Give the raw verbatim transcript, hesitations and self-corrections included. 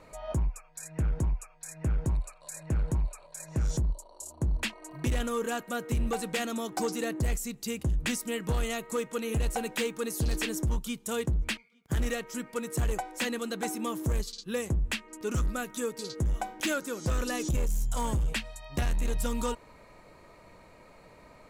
बिरानो रातमा तीन बजे बिहान म खोजिरा ट्याक्सी ठिक बीस मिनट भयो यहाँ कोही पनि हिँडेको छैन केही पनि सुनेको छैन स्पुकी थैट हानिरा ट्रिप पनि छाड्यो चाहिने भन्दा बेसी म फ्रेश ले त्यो रुखमा के हो त्यो के हो त्यो डर लागे केस अँ डाँतिर जङ्गल